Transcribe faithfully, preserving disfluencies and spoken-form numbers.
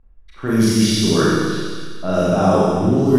crazy stories about rulers